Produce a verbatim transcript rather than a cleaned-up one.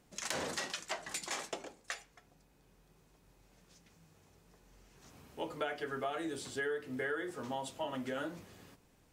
Welcome back, everybody. This is Eric and Barry from Moss Pawn and Gun.